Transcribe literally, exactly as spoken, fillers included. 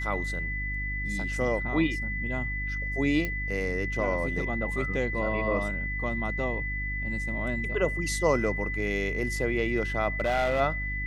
Sachsenhausen. Y Sachsenhausen, yo fui, mirá. Yo fui, eh, de hecho... Claro, fuiste cuando fuiste con, con Matov en ese momento. Sí, pero fui solo porque él se había ido ya a Praga